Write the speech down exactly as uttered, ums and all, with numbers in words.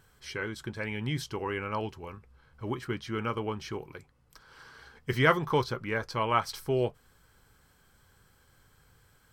shows containing a new story and an old one, of which we're due another one shortly. If you haven't caught up yet, our last four